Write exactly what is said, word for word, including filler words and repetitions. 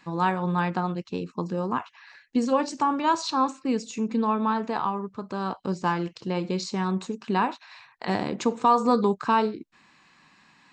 onlardan da keyif alıyorlar. Biz o açıdan biraz şanslıyız çünkü normalde Avrupa'da özellikle yaşayan Türkler e, çok fazla lokal